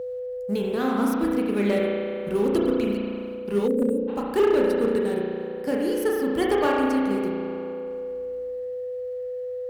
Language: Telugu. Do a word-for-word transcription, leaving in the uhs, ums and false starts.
నిన్న ఆసుపత్రికి వెళ్లారు. రోత పుట్టింది. రోగులు పక్కలు పంచుకుంటున్నారు. కనీస శుభ్రత పాటించట్లేదు.